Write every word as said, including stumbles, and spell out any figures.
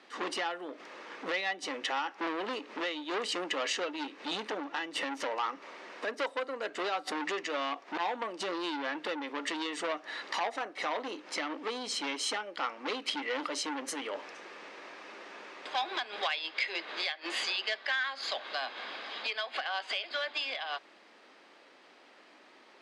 图加入，维安警察努力为游行者设立移动安全走廊。本次活动的主要组织者毛孟静议员对美国之音说，逃犯条例将威胁香港媒體人和新聞自由。訪問維權人士嘅家屬啊，然後誒寫咗一啲誒。